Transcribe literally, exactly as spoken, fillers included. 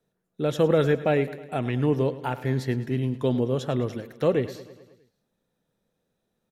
Las obras de Pike a menudo hacen sentir incómodos a los lectores.